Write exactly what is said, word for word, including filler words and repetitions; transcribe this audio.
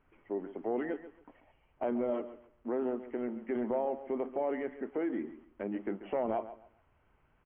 we'll be supporting it. And uh, residents can get involved for the fight against graffiti. And you can sign up